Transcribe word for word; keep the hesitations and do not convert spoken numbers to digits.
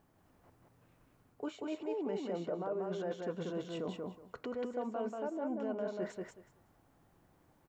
Uśmiechnijmy się do małych rzeczy w życiu, które są balsamem dla naszych serc.